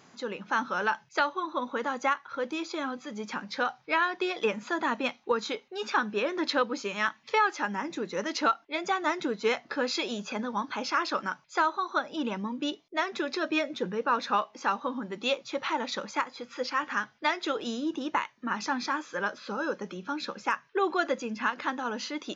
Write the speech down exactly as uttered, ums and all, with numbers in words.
就领饭盒了。小混混回到家和爹炫耀自己抢车，然而爹脸色大变，我去，你抢别人的车不行呀，非要抢男主角的车，人家男主角可是以前的王牌杀手呢。小混混一脸懵逼，男主这边准备报仇，小混混的爹却派了手下去刺杀他。男主以一敌百，马上杀死了所有的敌方手下。路过的警察看到了尸体，